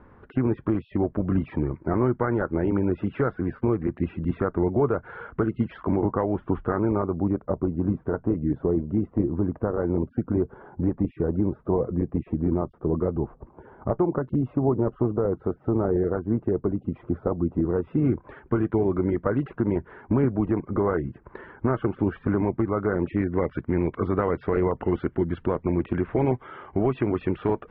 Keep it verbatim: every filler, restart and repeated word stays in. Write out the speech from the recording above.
Активность, прежде всего, публичную. Оно и понятно. Именно сейчас, весной две тысячи десятого года, политическому руководству страны надо будет определить стратегию своих действий в электоральном цикле две тысячи одиннадцатого — две тысячи двенадцатого годов. О том, какие сегодня обсуждаются сценарии развития политических событий в России политологами и политиками, мы будем говорить. Нашим слушателям мы предлагаем через двадцать минут задавать свои вопросы по бесплатному телефону восемь восемьсот